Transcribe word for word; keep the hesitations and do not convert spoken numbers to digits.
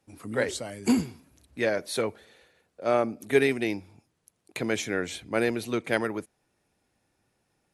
from Great. your side. Yeah, so um, good evening, commissioners. My name is Luke Cameron with